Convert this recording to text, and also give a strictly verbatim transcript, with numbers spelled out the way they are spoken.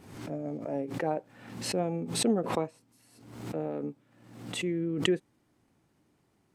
um, I got some some requests um, to do